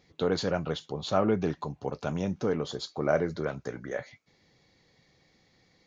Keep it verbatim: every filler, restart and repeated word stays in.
Los directores eran responsables del comportamiento de los escolares durante el viaje.